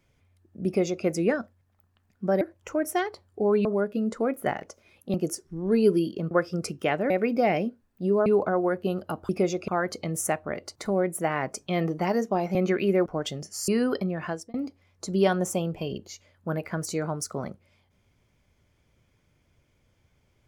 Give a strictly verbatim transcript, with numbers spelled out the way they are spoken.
because your kids are young. But towards that, or you're working towards that. And it's really in working together every day. You are you are working up because you're apart and separate towards that. And that is why I think you're either important, so you and your husband, to be on the same page when it comes to your homeschooling.